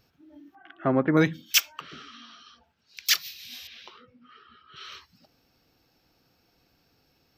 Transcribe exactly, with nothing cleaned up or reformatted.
ആ മതി മതി.